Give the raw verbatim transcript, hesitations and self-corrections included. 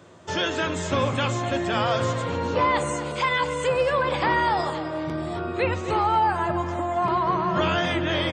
And so dust to dust. Yes, and I'll see you in hell before I will crawl. Riding.